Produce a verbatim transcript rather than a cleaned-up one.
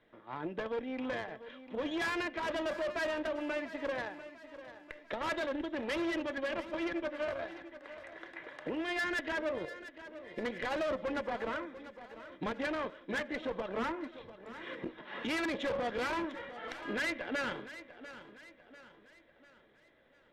அந்த வரி இல்ல, பொய்யான காதல தோத்தா ஏன்டா உண்மை நினைச்சுக்கிற? காதல் என்பது மெய் என்பது வேற, பொய் என்பது வேற. உண்மையான காதல். இன்னைக்கு காலைல ஒரு பொண்ணை பாக்குறான், மத்தியானம் மேட்ரி ஷோ பாக்குறான், ஈவினிங் ஷோ பாக்குறான், நைட்